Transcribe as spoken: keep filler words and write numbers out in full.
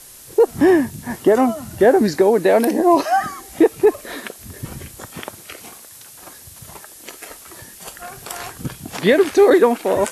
Get him, get him, he's going down the hill. Get him, Tori, don't fall.